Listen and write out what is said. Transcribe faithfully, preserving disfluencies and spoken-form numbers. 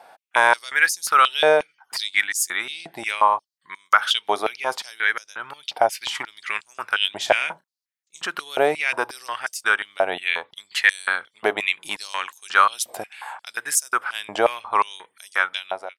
و میرسیم سراغ تریگلیسیرید یا بخش بزرگی از چربی‌های بدن ما که توسط شیلومیکرون‌ها منتقل میشن. اینجا دوباره یه عدد راحتی داریم برای اینکه ببینیم ایدئال کجاست. عدد صد و پنجاه رو اگر در نظر